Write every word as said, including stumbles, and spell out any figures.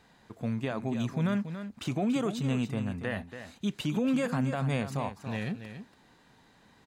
공개하고, 공개하고 이후는, 이후는 비공개로 진행이 됐는데 이 비공개 간담회에서 네.